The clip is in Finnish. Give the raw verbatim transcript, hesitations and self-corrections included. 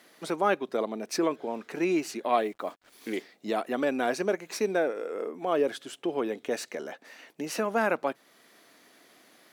sen vaikutelman, että silloin kun on kriisiaika niin. ja, ja mennään esimerkiksi sinne maanjäristystuhojen keskelle, niin se on väärä paikka